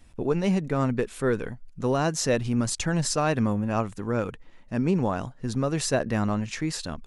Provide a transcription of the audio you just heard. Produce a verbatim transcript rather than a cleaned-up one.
But when they had gone a bit further, the lad said he must turn aside a moment out of the road, and meanwhile his mother sat down on a tree stump.